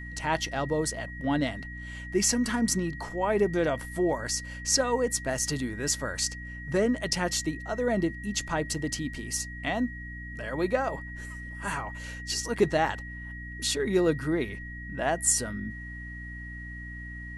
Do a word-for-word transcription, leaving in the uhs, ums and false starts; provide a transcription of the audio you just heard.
Attach elbows at one end. They sometimes need quite a bit of force, so it's best to do this first. Then attach the other end of each pipe to the T-piece, and there we go. Wow, just look at that. I'm sure you'll agree, that's some